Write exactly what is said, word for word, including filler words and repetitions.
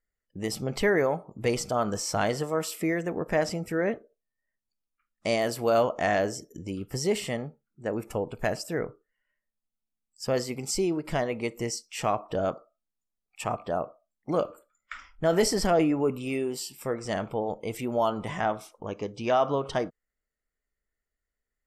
this material based on the size of our sphere that we're passing through it, as well as the position that we've told to pass through. So as you can see, we kind of get this chopped up, chopped out look. Now this is how you would use, for example, if you wanted to have like a Diablo type